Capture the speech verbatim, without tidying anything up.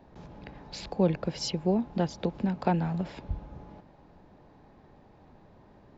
сколько всего доступно каналов